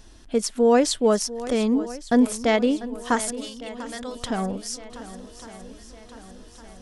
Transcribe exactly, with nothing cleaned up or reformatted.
His voice was thin, unsteady, husky in middle tones.